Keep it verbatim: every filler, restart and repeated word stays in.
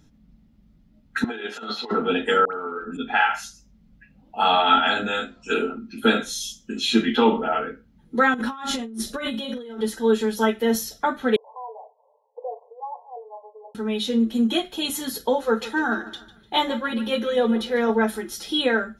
committed some sort of an error in the past, uh, and that the defense should be told about it. Brown cautions Brady Giglio disclosures like this are pretty information can get cases overturned, and the Brady Giglio material referenced here